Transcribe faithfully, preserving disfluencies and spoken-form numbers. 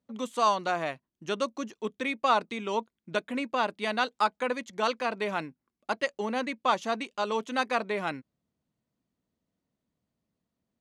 ਗੁੱਸਾ ਆਉਂਦਾ ਹੈ ਜਦੋਂ ਕੁੱਝ ਉੱਤਰੀ ਭਾਰਤੀ ਲੋਕ ਦੱਖਣੀ ਭਾਰਤੀਆਂ ਨਾਲ ਆਕੜ ਵਿੱਚ ਗੱਲ ਕਰਦੇ ਹਨ ਅਤੇ ਉਨ੍ਹਾਂ ਦੀ ਭਾਸ਼ਾ ਦੀ ਆਲੋਚਨਾ ਕਰਦੇ ਹਨ।